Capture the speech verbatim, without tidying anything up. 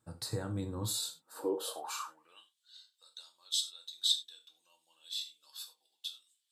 Terminus Volkshochschule war damals allerdings in der Donaumonarchie noch verboten.